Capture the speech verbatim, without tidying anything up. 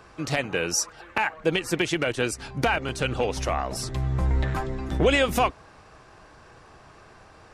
Contenders at the Mitsubishi Motors Badminton Horse Trials. William Fox.